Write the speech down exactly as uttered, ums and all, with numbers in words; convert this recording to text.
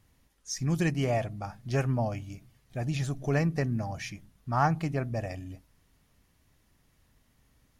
Si nutre di erba, germogli, radici succulente e noci, ma anche di alberelli.